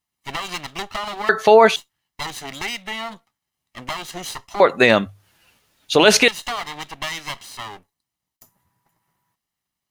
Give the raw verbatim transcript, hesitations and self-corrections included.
for those in the blue-collar workforce, those who lead them, and those who support them. So let's get started with today's episode.